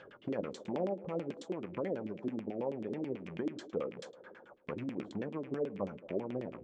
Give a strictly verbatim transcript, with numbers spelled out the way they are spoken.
He had a small private sort of band that didn't belong to any of the big studs, but he was never bred by a poor man.